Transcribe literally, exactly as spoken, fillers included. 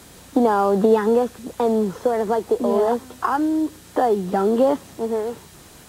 you know, the youngest and sort of like the yeah. oldest. I'm the youngest, mm-hmm.